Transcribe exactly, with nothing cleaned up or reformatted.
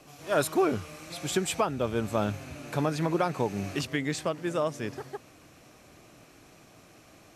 Ja, ist cool. Ist bestimmt spannend auf jeden Fall. Kann man sich mal gut angucken. Ich bin gespannt, wie es aussieht.